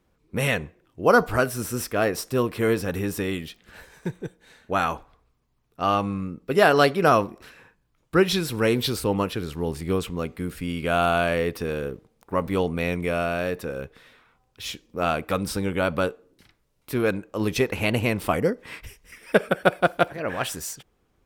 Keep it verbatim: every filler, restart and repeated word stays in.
Man, what a presence this guy still carries at his age. Wow. Um, but yeah, like, you know, Bridges ranges so much in his roles. He goes from like goofy guy to grumpy old man guy to uh, gunslinger guy, but to an, a legit hand-to-hand fighter. I gotta watch this.